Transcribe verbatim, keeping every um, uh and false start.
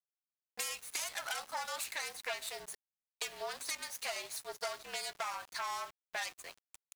The extent of O'Connell's transgressions in Monsoon's case was documented by Tom Baggsy.